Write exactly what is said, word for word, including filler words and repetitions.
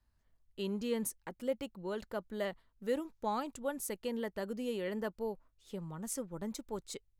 Indians athletic world கப்ல வெறும் point one செகண்ட்ல தகுதிய இழந்தப்போ என் மனசு உடைஞ்சு போச்சு.